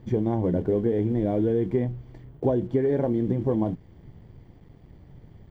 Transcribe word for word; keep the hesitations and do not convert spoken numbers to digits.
mencionas, ¿verdad? Creo que es innegable de que cualquier herramienta informática